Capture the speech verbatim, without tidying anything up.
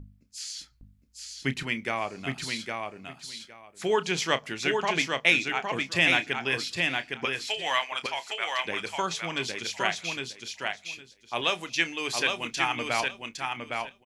between God and us. Between God and us. Four disruptors. There are probably eight. There are probably ten I could list. Ten I could list. Four I want to talk about today. The first one is distraction. The first one is distraction. I love what Jim Lewis said one time about one time about